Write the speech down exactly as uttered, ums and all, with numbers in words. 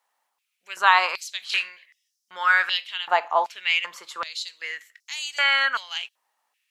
Was I expecting more of a kind of like ultimatum situation with Aiden, or like